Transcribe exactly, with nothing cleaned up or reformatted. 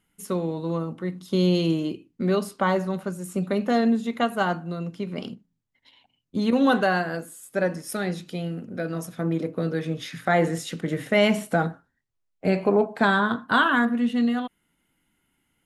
Isso, Luan, porque meus pais vão fazer cinquenta anos de casado no ano que vem. E uma das tradições de quem da nossa família, quando a gente faz esse tipo de festa, é colocar a árvore genealógica.